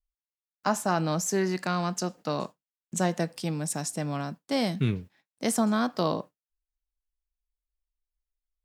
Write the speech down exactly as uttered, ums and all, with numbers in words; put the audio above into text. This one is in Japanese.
朝の数時間はちょっと在宅勤務させてもらって、うん、でその後